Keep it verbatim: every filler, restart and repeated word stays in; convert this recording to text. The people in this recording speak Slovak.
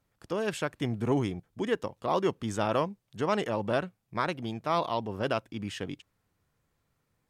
Kto je však tým druhým? Bude to Claudio Pizarro, Giovanni Elber, Marek Mintal alebo Vedat Ibiševič.